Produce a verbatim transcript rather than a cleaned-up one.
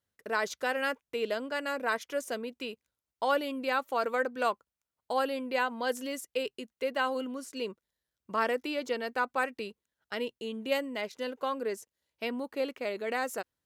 राजकारणांत तेलंगाना राष्ट्र समिती, all India forward block, all India Majlis ए इत्तेहादुल मुस्लीम, भारतीय जनता पार्टी आनी इंडियन नॅशनल काँग्रेस हे मुखेल खेळगडे आसात.